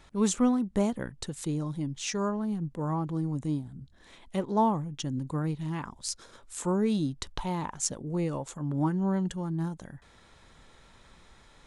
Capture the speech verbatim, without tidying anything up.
It was really better to feel him surely and broadly within, at large in the great house, free to pass at will from one room to another.